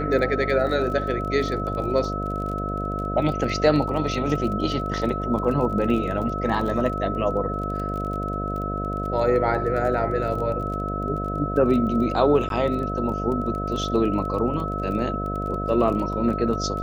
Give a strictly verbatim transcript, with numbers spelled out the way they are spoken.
انا كده كده انا اللي داخل الجيش، انت خلصت. لما انت مش تعمل مكرونه بشاميل في الجيش، انت خليك في مكرونه وبانيه، انا ممكن اعلمها لك تعملها بره. طيب علمها لي اعملها بره. انت بتجيب اول حاجه ان انت المفروض بتسلق المكرونه، تمام، وتطلع المكرونه كده تصفيها